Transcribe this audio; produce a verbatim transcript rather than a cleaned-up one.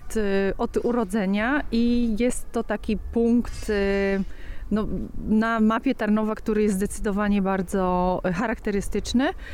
od urodzenia i jest to taki punkt no, na mapie Tarnowa, który jest zdecydowanie bardzo charakterystyczny.